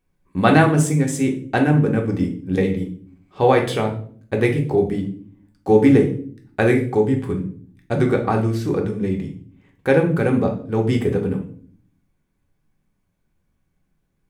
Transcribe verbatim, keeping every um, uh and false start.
ꯃꯅꯥ ꯃꯁꯤꯡ ꯑꯁꯤ ꯑꯅꯝꯕꯅꯕꯨꯗꯤ ꯂꯩꯔꯤ ꯍꯋꯥꯏꯊ꯭ꯔꯥꯛ ꯑꯗꯒꯤ ꯀꯣꯕꯤ ꯀꯣꯕꯤꯂꯩ ꯑꯗꯒꯤ ꯀꯣꯕꯤ ꯐꯨꯟ ꯑꯗꯨꯒ ꯑꯂꯨꯁꯨ ꯑꯗꯨꯝ ꯂꯩꯔꯤ ꯀꯔꯝ ꯀꯔꯝꯕ ꯂꯧꯕꯤꯒꯗꯕꯅꯣ꯫